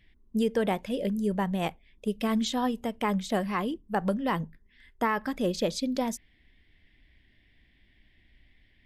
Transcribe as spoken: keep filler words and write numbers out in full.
Như tôi đã thấy ở nhiều bà mẹ, thì càng soi ta càng sợ hãi và bấn loạn. Ta có thể sẽ sinh ra